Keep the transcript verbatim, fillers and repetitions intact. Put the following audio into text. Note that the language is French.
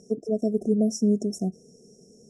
avec les machines et tout ça.